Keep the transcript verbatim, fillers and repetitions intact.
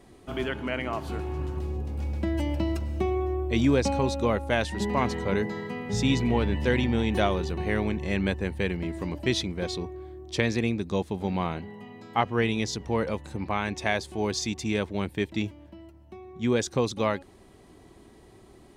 To be their commanding officer. A U S Coast Guard fast response cutter seized more than thirty million dollars of heroin and methamphetamine from a fishing vessel transiting the Gulf of Oman. Operating in support of Combined Task Force C T F one fifty, U S Coast Guard